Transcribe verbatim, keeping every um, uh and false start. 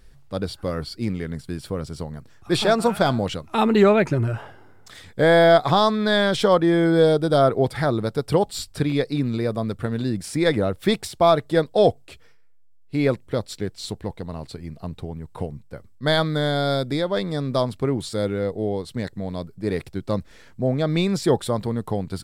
hade Spurs inledningsvis förra säsongen. Det känns som fem år sedan. Ja, men det gör verkligen det. Eh, han eh, körde ju det där åt helvete trots tre inledande Premier League-segrar. Fick sparken och helt plötsligt så plockar man alltså in Antonio Conte. Men eh, det var ingen dans på rosor och smekmånad direkt, utan många minns ju också Antonio Contes